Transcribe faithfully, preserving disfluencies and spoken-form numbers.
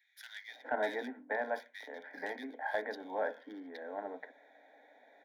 أنا جالي في بالك في بالي حاجة دلوقتي وأنا بكلمك.